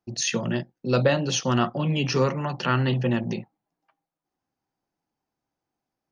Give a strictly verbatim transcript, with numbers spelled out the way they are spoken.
edizione, la band suona ogni giorno tranne il venerdì.